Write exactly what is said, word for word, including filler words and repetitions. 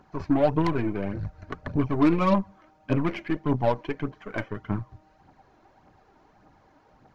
There's a small building there, with a window at which people bought tickets to Africa.